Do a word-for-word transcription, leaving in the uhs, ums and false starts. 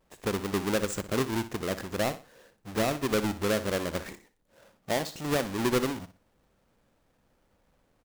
தருகின்ற இலவச பணி குறித்து விளக்குகிறார் காந்திமதி தினகரன் அவர்கள். ஆஸ்திரேலியா முழுவதும்